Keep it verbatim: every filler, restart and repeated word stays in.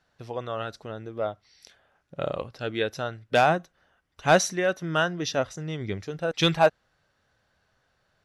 اتفاق ناراحت کننده و طبیعتاً بد. تسلیت من به شخصه نمیگم، چون تس... چون تس...